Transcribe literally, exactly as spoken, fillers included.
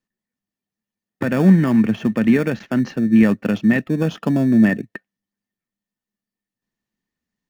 Per a un nombre superior es fan servir altres mètodes com el numèric.